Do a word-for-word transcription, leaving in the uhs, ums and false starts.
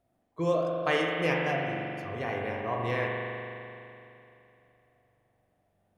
ก็ไปเนี่ย ก็ เขาใหญ่เนี่ย รอบเนี้ย